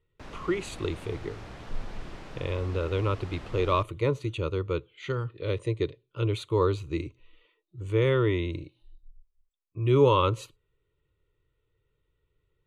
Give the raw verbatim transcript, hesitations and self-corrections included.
priestly figure. And uh, they're not to be played off against each other, but sure, I think it underscores the very nuanced